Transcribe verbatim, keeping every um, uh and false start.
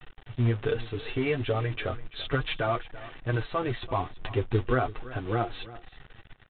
Thinking of this as he and Johnny Chuck stretched out in a sunny spot to get their breath and rest.